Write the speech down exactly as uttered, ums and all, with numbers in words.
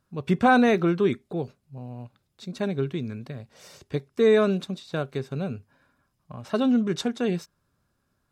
뭐 비판의 글도 있고 뭐 칭찬의 글도 있는데 백대연 청취자께서는 어, 사전 준비를 철저히 했.